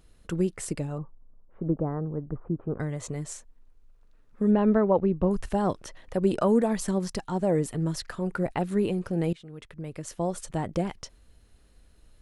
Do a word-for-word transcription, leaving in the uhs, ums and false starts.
Weeks ago, she began with beseeching earnestness. Remember what we both felt, that we owed ourselves to others and must conquer every inclination which could make us false to that debt.